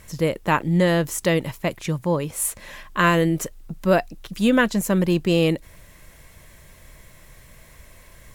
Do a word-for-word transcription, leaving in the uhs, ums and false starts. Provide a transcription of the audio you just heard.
it that nerves don't affect your voice. And but if you imagine somebody being